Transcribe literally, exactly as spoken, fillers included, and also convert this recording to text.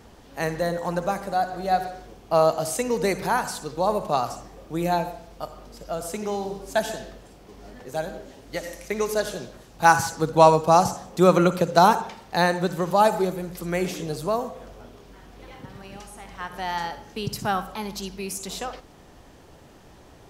And then on the back of that, we have uh, a single day pass with Guava Pass. We have a, a single session. Is that it? Yes, single session pass with Guava Pass. Do have a look at that. And with Revive, we have information as well. And we also have a B twelve energy booster shot.